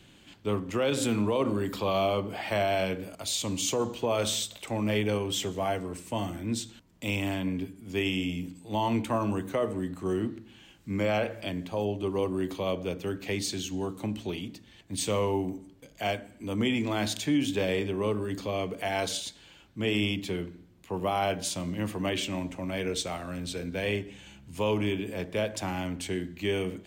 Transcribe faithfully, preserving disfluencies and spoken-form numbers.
The Dresden Rotary Club had some surplus tornado survivor funds, and the long-term recovery group met and told the Rotary Club that their cases were complete. And so at the meeting last Tuesday, the Rotary Club asked me to provide some information on tornado sirens, and they voted at that time to give